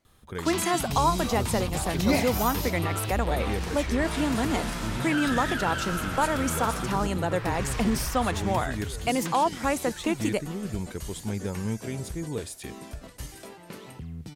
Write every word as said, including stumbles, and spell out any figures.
Quince has all the jet-setting essentials yes. you'll want for your next getaway, like European linen, premium luggage options, buttery soft Italian leather bags, and so much more. And is all priced at fifty to...